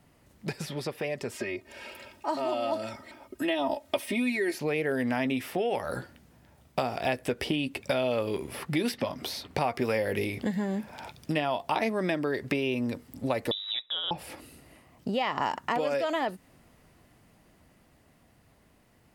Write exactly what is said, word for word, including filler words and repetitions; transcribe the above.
This was a fantasy. Oh. Uh, now, a few years later in ninety-four, uh, at the peak of Goosebumps popularity, mm-hmm. now, I remember it being like a off. Yeah, I but, was going to...